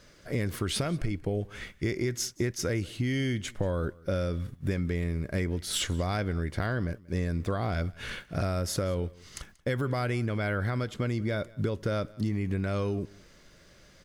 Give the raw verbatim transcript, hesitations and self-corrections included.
And for some people, it's it's a huge part of them being able to survive in retirement and thrive. Uh, so everybody, no matter how much money you've got built up, you need to know